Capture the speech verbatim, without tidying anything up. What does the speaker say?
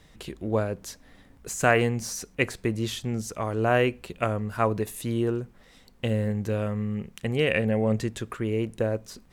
what science expeditions are like, um, how they feel, and um, and yeah, and I wanted to create that